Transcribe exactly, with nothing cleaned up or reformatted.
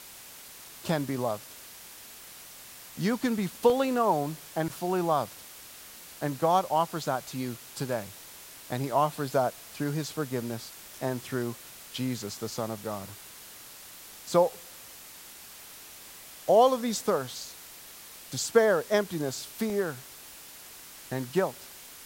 can be loved. You can be fully known and fully loved. And God offers that to you today. And he offers that through his forgiveness and through Jesus, the Son of God. So, all of these thirsts, despair, emptiness, fear, and guilt,